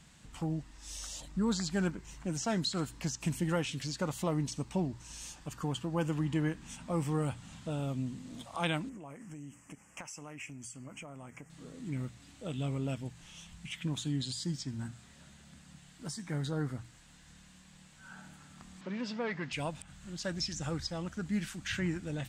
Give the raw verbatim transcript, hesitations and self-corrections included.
pool. Yours is going to be you know, the same sort of configuration because it's got to flow into the pool, of course, but whether we do it over a um, I don't like the, the castellations so much. I like a, you know a, a lower level, which you can also use as seating then as it goes over. But he does a very good job. I'm going to say this is the hotel. Look at the beautiful tree that they left